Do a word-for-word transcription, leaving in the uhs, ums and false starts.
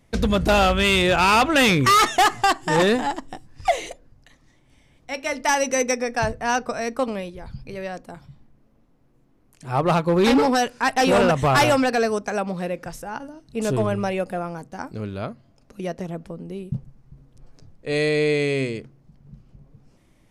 तो mata me hablen. ¿Eh? Es que él está de que, que, que, que, es con ella. Ella ya está. ¿Habla Jacobino? Hay, mujer, hay, hay, hombre, hay hombres que les gustan las mujeres casadas y no sí. con el marido que van a estar. ¿De verdad? Pues ya te respondí. Eh...